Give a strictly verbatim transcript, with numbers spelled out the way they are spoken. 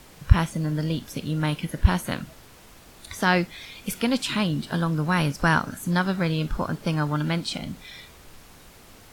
a person and the leaps that you make as a person. So it's going to change along the way as well. That's another really important thing I want to mention.